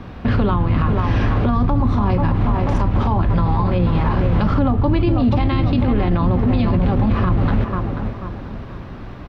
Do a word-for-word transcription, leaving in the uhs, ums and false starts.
คือเราไงคะเราก็ต้องมาคอยแบบซัพพอร์ตน้องอะไรอย่างเงี้ยแล้วคือเราก็ไม่ได้มีแค่หน้าที่ดูแลน้องเราก็มีอย่างอื่นที่เราต้องทำ